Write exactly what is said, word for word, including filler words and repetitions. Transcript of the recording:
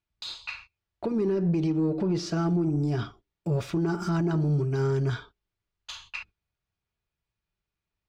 kkumi na bbiri bw'okubisaamu nnya ofuna ana mu munaana.